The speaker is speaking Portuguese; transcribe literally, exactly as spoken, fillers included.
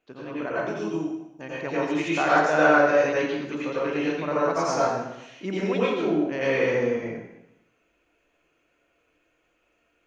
Tô tentando lembrar da Dudu, né, que é um dos destaques da da da equipe do Vitória desde a temporada passada. E muito, eh